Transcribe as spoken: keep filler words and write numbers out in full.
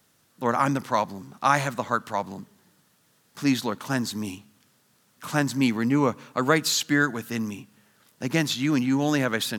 Lord, I'm the problem. I have the heart problem. Please, Lord, cleanse me. Cleanse me. Renew a, a right spirit within me. Against you and you only have I sinned.